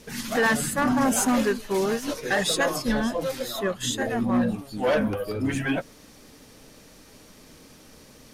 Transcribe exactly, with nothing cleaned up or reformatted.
Place Saint-Vincent-de-Pause à Châtillon-sur-Chalaronne